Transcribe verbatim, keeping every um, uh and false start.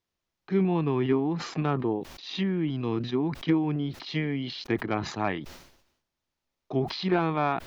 雲の様子など周囲の状況に注意してください。こちらは